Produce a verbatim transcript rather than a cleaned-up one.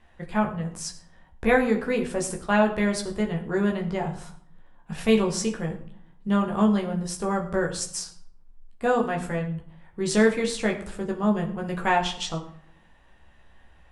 your countenance. Bear your grief as the cloud bears within it ruin and death, a fatal secret, known only when the storm bursts. Go, my friend, reserve your strength for the moment when the crash shall